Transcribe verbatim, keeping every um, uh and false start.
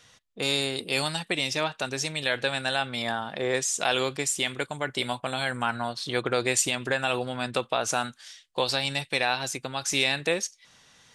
Eh, es una experiencia bastante similar también a la mía. Es algo que siempre compartimos con los hermanos. Yo creo que siempre en algún momento pasan cosas inesperadas, así como accidentes.